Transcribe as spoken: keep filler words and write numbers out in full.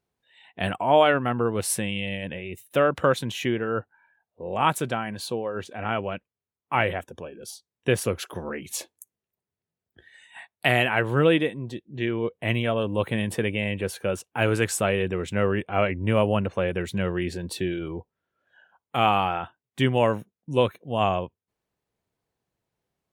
And all I remember was seeing a third-person shooter, lots of dinosaurs, and I went, I have to play this. This looks great. And I really didn't do any other looking into the game just because I was excited. There was no re- I knew I wanted to play it. There's no reason to uh, do more look. Well,